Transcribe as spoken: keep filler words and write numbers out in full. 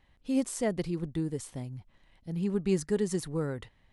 He had said that he would do this thing, and he would be as good as his word.